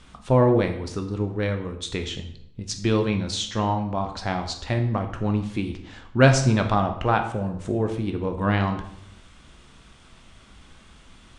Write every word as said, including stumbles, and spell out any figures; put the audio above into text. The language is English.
Far away was the little railroad station, its building a strong box house ten by twenty feet, resting upon a platform four feet above ground.